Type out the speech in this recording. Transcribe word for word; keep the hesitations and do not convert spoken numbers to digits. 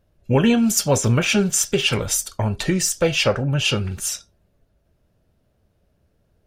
Williams was a mission specialist on two Space Shuttle missions.